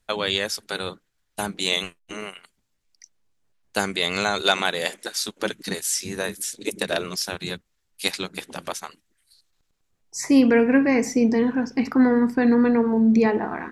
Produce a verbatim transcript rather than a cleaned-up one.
agua y eso, pero también, mm, también la, la marea está súper crecida, es, literal, no sabría qué es lo que está pasando. Sí, pero creo que sí, tienes razón. Es como un fenómeno mundial ahora.